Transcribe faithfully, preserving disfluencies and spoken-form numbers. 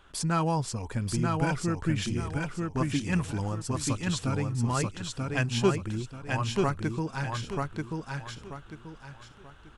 Now also can be now better appreciated what the influence of such a study might and should be on practical action.